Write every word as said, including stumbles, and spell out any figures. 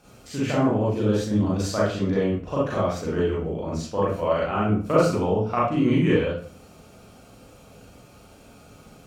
So Shannon, Wolf, you're listening on the Cycling Down podcast, available on Spotify. And first of all, Happy New Year!